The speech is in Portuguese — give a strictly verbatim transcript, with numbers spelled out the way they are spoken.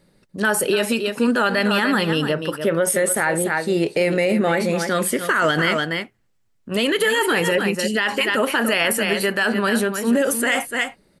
Nossa, e eu Nossa, e fico eu com fico dó com da dó minha da mãe, minha mãe, amiga, amiga, porque porque você você sabe sabe que eu e que meu eu e irmão meu a irmão gente a não se gente não se fala, né? fala, né? Nem no Dia Nem das no Dia Mães. das A Mães. A gente já gente já tentou tentou fazer fazer essa do essa Dia do das Dia Mães das juntos, Mães não deu juntos, não deu certo. certo.